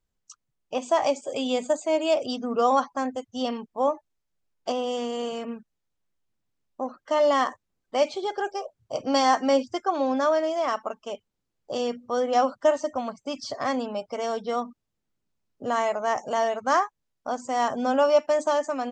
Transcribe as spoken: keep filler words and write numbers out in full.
Esa, es, y esa serie, y duró bastante tiempo. em, Búscala. De hecho, yo creo que eh, me, da- me diste como una buena idea porque eh, podría buscarse como Stitch Anime, creo yo. La verdad, la verdad, o sea, no lo había pensado de esa manera.